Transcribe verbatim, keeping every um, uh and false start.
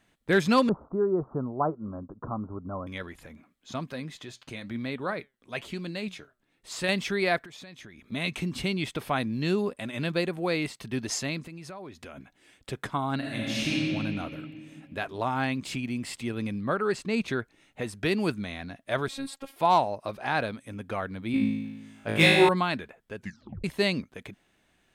There's no mysterious enlightenment that comes with knowing everything. Some things just can't be made right, like human nature. Century after century, man continues to find new and innovative ways to do the same thing he's always done, to con and cheat one another. That lying, cheating, stealing, and murderous nature has been with man ever since the fall of Adam in the Garden of Eden. Again, we're reminded that the only thing that could